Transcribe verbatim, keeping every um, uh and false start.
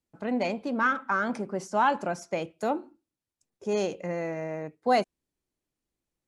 intraprendenti, ma ha anche questo altro aspetto che eh, può essere